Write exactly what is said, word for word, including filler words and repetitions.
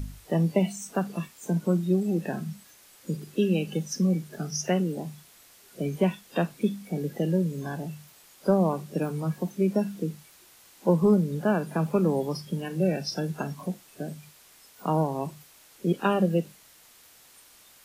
Den bästa platsen på jorden. Ett eget smultronställe. Där hjärtat tickar lite lugnare. Dagdrömmar får flyga fritt. Och hundar kan få lov att springa lösa utan koppel. Ja, i Arvid